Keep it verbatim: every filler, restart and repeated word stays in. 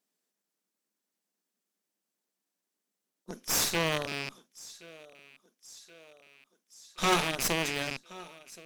अच्छा। हाँ हाँ समझ गया।